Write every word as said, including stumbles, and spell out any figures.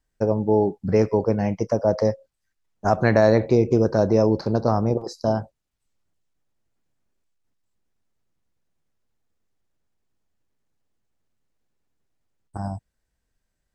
तक हम वो ब्रेक होके नाइन्टी तक आते हैं। आपने डायरेक्ट ही एटी बता दिया, उतना तो हमें बचता है। हाँ